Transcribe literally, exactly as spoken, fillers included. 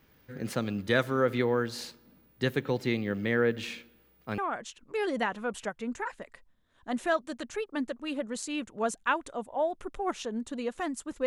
in some endeavor of yours, difficulty in your marriage, un- charged merely that of obstructing traffic, and felt that the treatment that we had received was out of all proportion to the offense with which